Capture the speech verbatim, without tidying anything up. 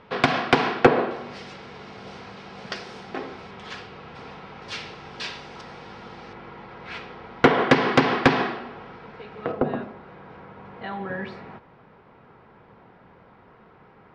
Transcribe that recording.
Take a little bit of Elmer's.